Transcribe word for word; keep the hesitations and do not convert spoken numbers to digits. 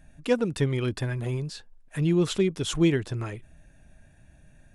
Give them to me, Lieutenant Haines, and you will sleep the sweeter tonight.